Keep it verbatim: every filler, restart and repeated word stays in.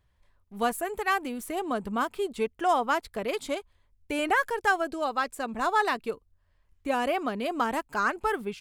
વસંતના દિવસે મધમાખી જેટલો અવાજ કરે છે તેના કરતાં વધુ અવાજ સંભળાવા લાગ્યો ત્યારે મને મારા કાન પર વિશ્વાસ